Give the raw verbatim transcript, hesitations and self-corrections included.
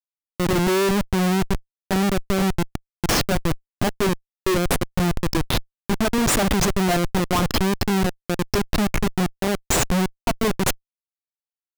Centers of American want to